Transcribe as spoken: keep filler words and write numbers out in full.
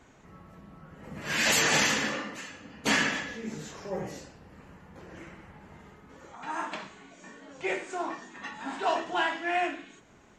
Jesus Christ. Ah, get some! Let's go, black man!